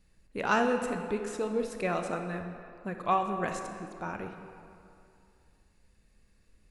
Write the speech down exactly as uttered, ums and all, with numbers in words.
The eyelids had big silver scales on them, like all the rest of his body.